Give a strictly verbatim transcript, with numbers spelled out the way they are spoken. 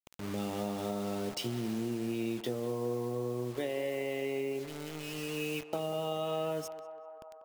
Ma ti do re mi fa